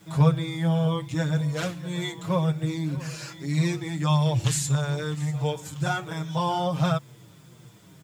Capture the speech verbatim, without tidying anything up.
کنی یا گریه میکنی، این یا حسین گفتن ما هم